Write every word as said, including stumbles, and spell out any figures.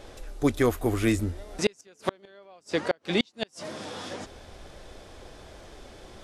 путевку в жизнь. Здесь я сформировался как личность.